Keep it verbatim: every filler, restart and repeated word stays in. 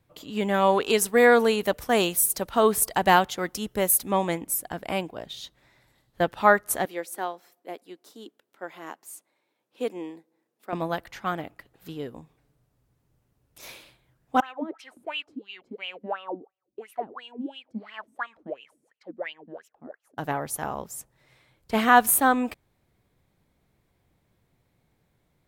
you know, is rarely the place to post about your deepest moments of anguish, the parts of yourself that you keep, perhaps, hidden from electronic view. What I want to say to you today, well, is that we need to have some place to bring those parts of ourselves, to have some